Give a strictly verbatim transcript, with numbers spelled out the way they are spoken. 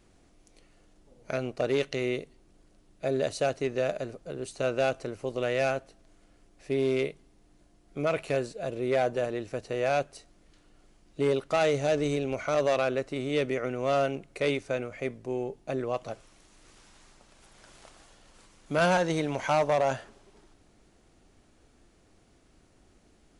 عن طريق الأساتذة الأستاذات الفضليات في مركز الريادة للفتيات لإلقاء هذه المحاضرة التي هي بعنوان كيف نحب الوطن. ما هذه المحاضرة؟